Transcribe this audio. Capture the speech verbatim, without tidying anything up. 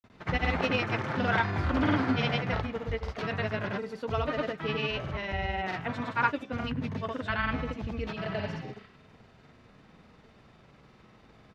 Perché, allora, questo blog perché eh, è uno spazio in cui posso veramente sentirmi da